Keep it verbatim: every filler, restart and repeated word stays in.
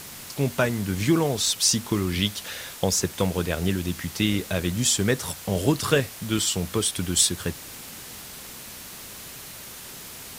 campagne de violence psychologique. En septembre dernier, le député avait dû se mettre en retrait de son poste de secrétaire.